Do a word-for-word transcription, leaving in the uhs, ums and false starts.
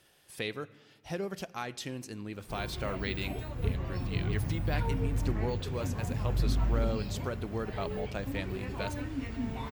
favor, head over to iTunes and leave a five-star rating and review. Your feedback, it means the world to us as it helps us grow and spread the word about multifamily investment.